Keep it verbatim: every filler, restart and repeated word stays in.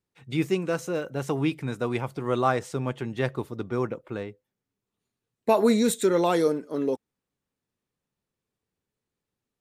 Do you think that's a that's a weakness that we have to rely so much on Dzeko for the build-up play? But we used to rely on on Lukaku.